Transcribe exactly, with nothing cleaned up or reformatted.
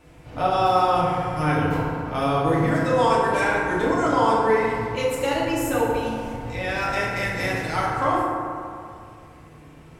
Uh, I don't know. Uh, we're here at the laundromat. We're doing our laundry. It's gotta be soapy. Yeah, and, and, and our prof...